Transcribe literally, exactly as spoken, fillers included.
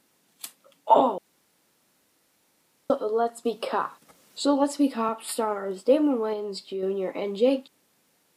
Oh! So, Let's Be Cop. So Let's Be Cop stars Damon Wayans Junior and Jake